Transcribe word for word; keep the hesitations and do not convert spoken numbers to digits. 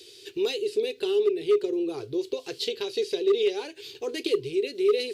मैं इसमें काम नहीं करूंगा। दोस्तों अच्छी खासी सैलरी है यार। और देखिए धीरे धीरे ही